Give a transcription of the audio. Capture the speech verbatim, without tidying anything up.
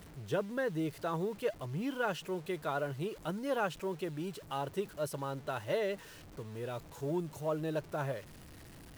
जब मैं देखता हूँ कि अमीर राष्ट्रों के कारण ही अन्य राष्ट्रों के बीच आर्थिक असमानता है तो मेरा खून खौलने लगता है।